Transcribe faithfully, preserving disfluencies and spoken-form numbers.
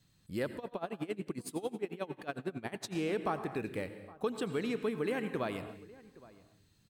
எப்ப பாரு ஏன் இப்படி சோம்பேறியா உட்கார்ந்து மேட்சையே பார்த்துட்டு இருக்க? கொஞ்சம் வெளியே போய் விளையாடிட்டு வாயேன்.